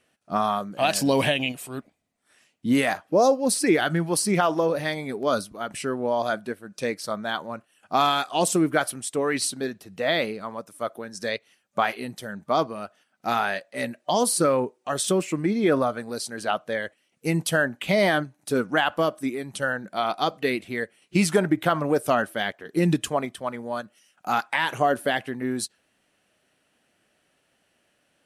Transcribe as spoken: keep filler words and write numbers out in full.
Um, oh, that's low hanging fruit. Yeah. Well, we'll see. I mean, we'll see how low hanging it was. I'm sure we'll all have different takes on that one. Uh, also, we've got some stories submitted today on What the Fuck Wednesday by intern Bubba. Uh, and also our social media loving listeners out there, intern Cam, to wrap up the intern uh, update here. He's going to be coming with Hard Factor into twenty twenty-one uh, at Hard Factor News.